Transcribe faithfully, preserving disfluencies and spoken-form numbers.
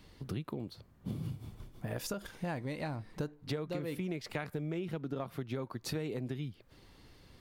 op drie komt. Heftig. Ja, ik weet, ja dat, Joaquin dat Phoenix ik... krijgt een mega bedrag voor Joker twee en drie.